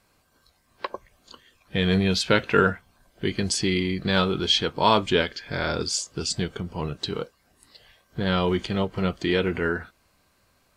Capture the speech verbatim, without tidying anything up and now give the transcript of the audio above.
And in the inspector, we can see now that the ship object has this new component to it. Now we can open up the editor